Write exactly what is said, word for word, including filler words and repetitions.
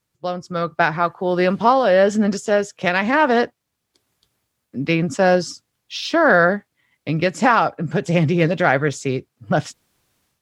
blowing smoke about how cool the Impala is, and then just says, "Can I have it?" And Dean says, "Sure," and gets out and puts Andy in the driver's seat. Left.